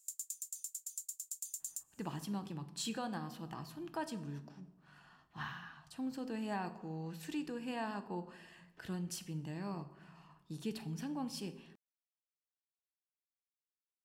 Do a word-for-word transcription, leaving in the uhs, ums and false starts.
근데 마지막에 막 쥐가 나와서 나 손까지 물고, 와, 청소도 해야 하고 수리도 해야 하고 그런 집인데요. 이게 정상광 씨